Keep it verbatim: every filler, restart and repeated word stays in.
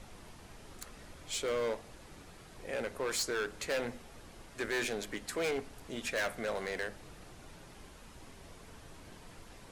So, and of course there are ten divisions between each half millimeter.